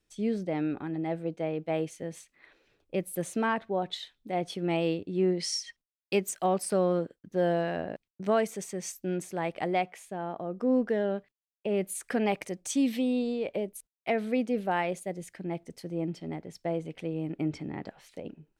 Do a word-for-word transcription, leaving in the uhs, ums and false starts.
use them on an everyday basis. It's the smartwatch that you may use. It's also the voice assistants like Alexa or Google. It's connected T V. It's every device that is connected to the internet is basically an Internet of Things.